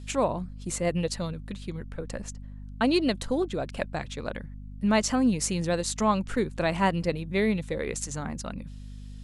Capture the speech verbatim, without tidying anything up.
"After he said in a tone of good-humoured protest, "I needn't have told you I'd kept back your letter, and my telling you seems rather strong proof that I hadn't any very nefarious designs on you."